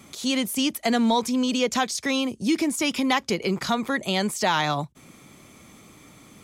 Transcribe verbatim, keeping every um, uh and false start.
Heated seats, and a multimedia touchscreen, you can stay connected in comfort and style.